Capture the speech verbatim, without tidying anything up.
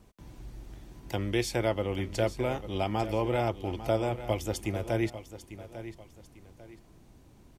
També serà valoritzable la mà d'obra aportada pels destinataris.